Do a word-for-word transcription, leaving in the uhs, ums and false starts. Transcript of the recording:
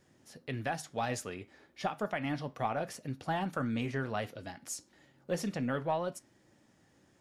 Invest wisely, shop for financial products, and plan for major life events. Listen to NerdWallet's